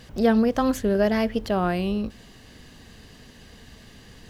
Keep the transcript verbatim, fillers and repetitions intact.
ยังไม่ต้องซื้อก็ได้พี่จอย